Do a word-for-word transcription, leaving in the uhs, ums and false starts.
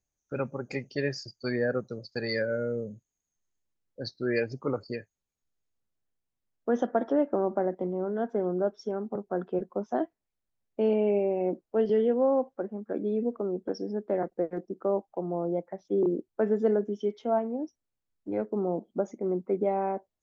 Pero ¿por qué quieres estudiar o te gustaría estudiar psicología? Pues aparte de como para tener una segunda opción por cualquier cosa, eh, pues yo llevo, por ejemplo, yo llevo con mi proceso terapéutico como ya casi, pues desde los dieciocho años, llevo como básicamente ya